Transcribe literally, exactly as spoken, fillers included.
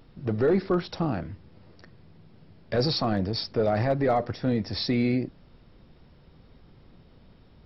The very first time as a scientist that I had the opportunity to see